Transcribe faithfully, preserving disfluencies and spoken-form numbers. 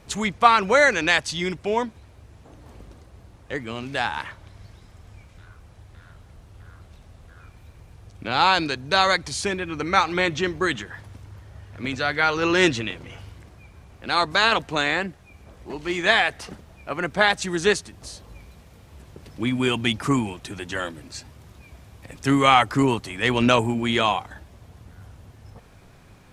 It's we find wearing a Nazi uniform, they're gonna die. Now, I'm the direct descendant of the mountain man Jim Bridger. That means I got a little engine in me. And our battle plan will be that of an Apache resistance. We will be cruel to the Germans. And through our cruelty, they will know who we are.